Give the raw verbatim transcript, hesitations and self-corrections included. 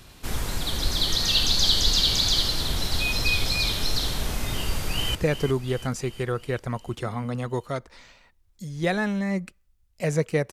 Teatológia tanszékéről kértem a kutya hanganyagokat. Jelenleg ezeket